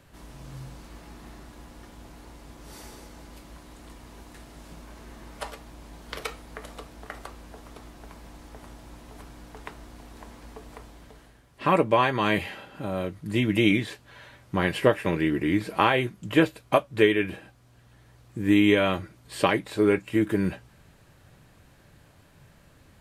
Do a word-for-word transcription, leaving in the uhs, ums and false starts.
How to buy my uh, D V Ds, my instructional D V Ds. I just updated the uh, site so that you can